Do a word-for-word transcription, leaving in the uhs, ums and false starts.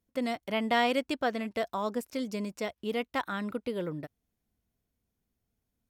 ത്തിന് രണ്ടായിരത്തിപതിനെട്ട് ഓഗസ്റ്റിൽ ജനിച്ച ഇരട്ട ആൺകുട്ടികളുണ്ട്.